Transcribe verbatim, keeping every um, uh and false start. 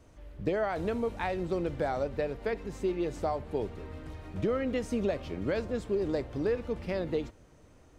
There are a number of items on the ballot that affect the city of South Fulton. During this election, residents will elect political candidates